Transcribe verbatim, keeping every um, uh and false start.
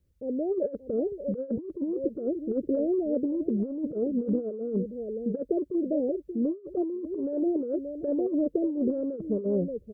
अमोल अपन बाबूक रूप का विकलांग आदमी की भूमिका निभालन जकर किरदार मूल कमी सिनेमा में कमल हसन निभाना छला।